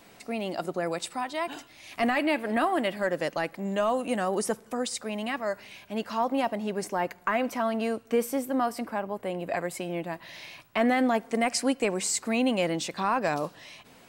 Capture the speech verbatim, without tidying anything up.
screening of the Blair Witch Project, and I'd never, no one had heard of it. Like, no, you know, it was the first screening ever. And he called me up and he was like, I'm telling you, this is the most incredible thing you've ever seen in your time. And then, like, the next week they were screening it in Chicago.